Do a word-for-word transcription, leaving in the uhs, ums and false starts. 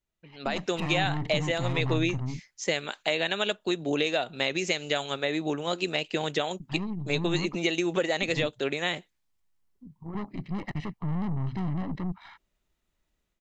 भाई तुम क्या, ऐसे अगर मेरे को भी सहम आएगा ना, मतलब कोई बोलेगा मैं भी सहम जाऊंगा, मैं भी बोलूंगा कि मैं क्यों जाऊं कि भाई मेरे वो को भी लोग इतनी जल्दी ऊपर जाने का शौक थोड़ी ना है। वो लोग इतने ऐसे टोन में बोलते हैं ना एकदम।